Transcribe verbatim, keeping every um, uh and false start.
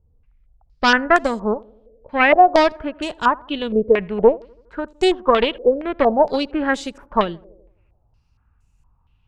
পান্ডাদহ খয়রাগড় থেকে আট কিলোমিটার দূরে ছত্তিশগড়ের অন্যতম ঐতিহাসিক স্থল।